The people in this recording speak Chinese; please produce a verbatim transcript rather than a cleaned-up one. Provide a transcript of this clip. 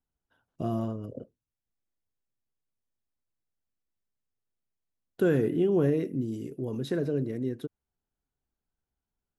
呃，对，因为你我们现在这个年龄，